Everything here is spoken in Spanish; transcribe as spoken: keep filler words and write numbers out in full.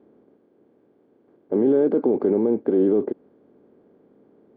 A mí la neta como que no me han creído que